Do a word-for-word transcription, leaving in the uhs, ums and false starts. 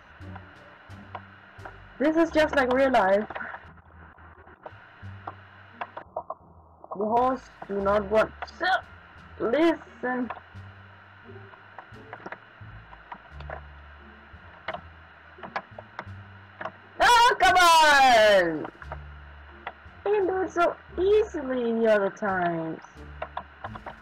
This is just like real life. The horse do not want to listen. Oh, come on! You can do it so easily the other times.